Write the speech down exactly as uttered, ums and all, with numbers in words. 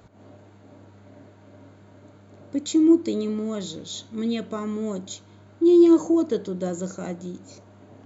почему ты не можешь мне помочь мне не охота туда заходить